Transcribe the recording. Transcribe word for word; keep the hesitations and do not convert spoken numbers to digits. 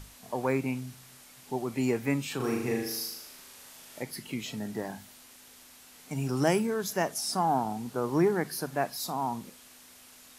awaiting what would be eventually his execution and death. And he layers that song, the lyrics of that song,